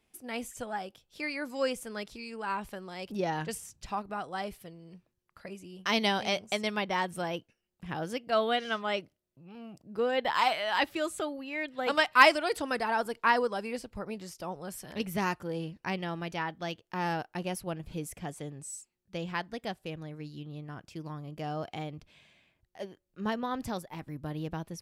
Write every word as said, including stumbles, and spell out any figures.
It's nice to like hear your voice and like hear you laugh and like yeah. just talk about life and crazy. I know. And, and then my dad's like, how's it going? And I'm like, mm, good. I I feel so weird. Like, I'm like I literally told my dad, I was like, I would love you to support me, just don't listen. Exactly. I know. My dad, like, uh, I guess one of his cousins, they had like a family reunion not too long ago, and uh, my mom tells everybody about this